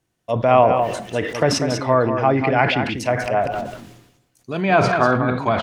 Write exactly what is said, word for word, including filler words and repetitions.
about like pressing a card and how you could actually detect that. Let me ask Carvin a question.